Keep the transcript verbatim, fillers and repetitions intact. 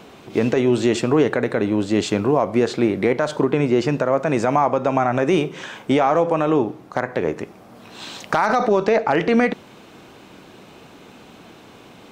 ఎంత యూజ్ చేసిండ్రు, ఎక్కడెక్కడ యూజ్ చేసిండ్రు, ఆబ్వియస్లీ డేటా స్క్రూటినీ చేసిన తర్వాత నిజమా అబద్ధమా అన్నది ఈ ఆరోపణలు కరెక్ట్గా అవుతాయి. కాకపోతే అల్టిమేట్